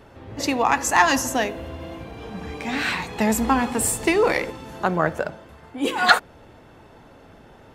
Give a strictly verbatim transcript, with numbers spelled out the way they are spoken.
She walks out, it's just like, oh my God, there's Martha Stewart. I'm Martha. Yeah.